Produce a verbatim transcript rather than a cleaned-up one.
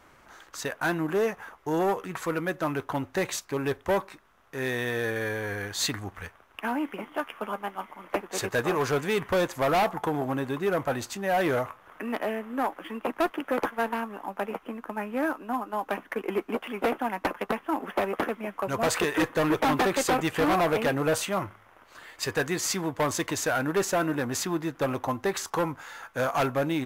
C'est annulé ou il faut le mettre dans le contexte de l'époque, euh, s'il vous plaît. Ah oui, bien sûr qu'il faut le remettre dans le contexte de l'époque. C'est-à-dire aujourd'hui, il peut être valable, comme vous venez de dire, en Palestine et ailleurs. Euh, non, je ne dis pas qu'il peut être valable en Palestine comme ailleurs. Non, non, parce que l'utilisation et l'interprétation, vous savez très bien comment... Non, parce que dans le contexte, c'est différent avec annulation. C'est-à-dire, si vous pensez que c'est annulé, c'est annulé. Mais si vous dites dans le contexte, comme euh, Albanie,